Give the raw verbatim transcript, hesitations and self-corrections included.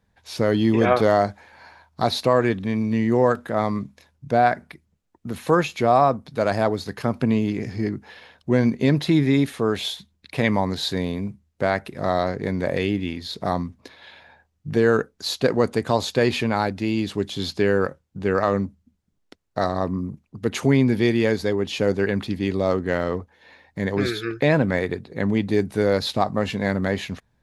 So you would, Yeah. uh, I started in New York, um, back. The first job that I had was the company who, when M T V first came on the scene back uh, in the eighties, um, their st what they call station I Ds, which is their their own, um, between the videos, they would show their M T V logo, and it was hmm animated, and we did the stop motion animation.